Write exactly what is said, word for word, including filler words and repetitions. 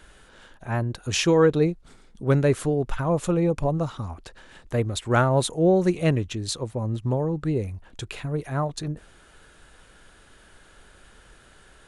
And assuredly, when they fall powerfully upon the heart, they must rouse all the energies of one's moral being to carry out in